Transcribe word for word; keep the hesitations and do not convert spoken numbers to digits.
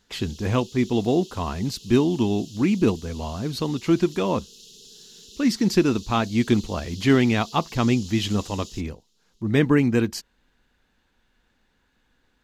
to help people of all kinds build or rebuild their lives on the truth of God. Please consider the part you can play during our upcoming Visionathon appeal, remembering that it's